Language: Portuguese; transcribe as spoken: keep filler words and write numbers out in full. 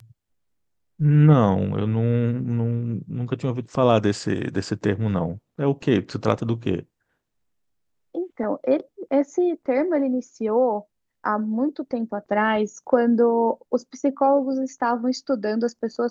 Não, eu não, não- nunca tinha ouvido falar desse, desse termo, não. É o quê? Se trata do quê? Então, ele- esse termo ele iniciou há muito tempo atrás, quando os psicólogos estavam estudando as pessoas